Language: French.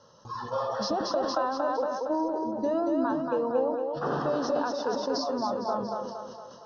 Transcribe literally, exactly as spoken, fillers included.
J'ai préparé au four deux maquereaux que j'ai achetés sur Amazon.